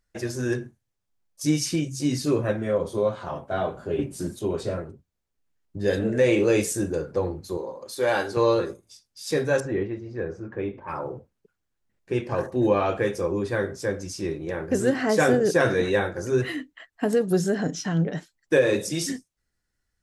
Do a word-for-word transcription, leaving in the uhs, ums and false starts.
就是机器技术还没有说好到可以制作像人类类似的动作。虽然说现在是有一些机器人是可以跑，可以跑步啊，可以走路像像机器人一样，可是还是像像人一样，可是还是不是很像人。对，机器